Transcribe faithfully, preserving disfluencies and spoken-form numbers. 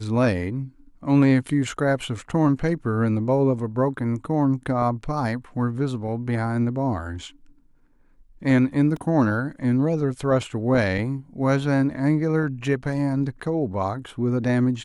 is laid, only a few scraps of torn paper and the bowl of a broken corncob pipe were visible behind the bars. And in the corner, and rather thrust away, was an angular japanned coal box with a damaged